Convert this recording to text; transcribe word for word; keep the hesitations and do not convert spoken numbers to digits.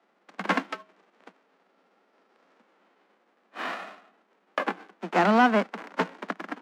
You gotta love it.